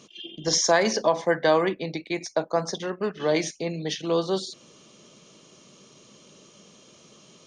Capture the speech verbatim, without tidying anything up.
The size of her dowry indicates a considerable rise in Michelozzo's